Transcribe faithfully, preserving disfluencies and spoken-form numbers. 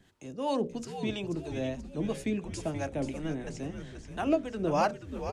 ஏதோ ஒரு புது ஃபீலிங் கொடுக்குது. ரொம்ப ஃபீல் குட் சாங்காக இருக்குது அப்படின்னு தான் நினச்சேன். நல்லா போய்ட்டு இந்த வார்த்தை